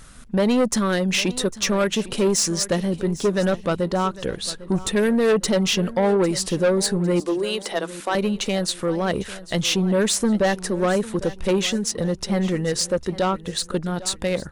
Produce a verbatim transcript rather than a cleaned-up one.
Many a time she took charge of cases that had been given up by the doctors, who turned their attention always to those whom they believed had a fighting chance for life, and she nursed them back to life with a patience and a tenderness that the doctors could not spare.